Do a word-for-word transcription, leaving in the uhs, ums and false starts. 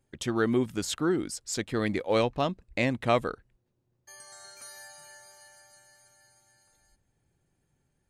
to remove the screws securing the oil pump and cover.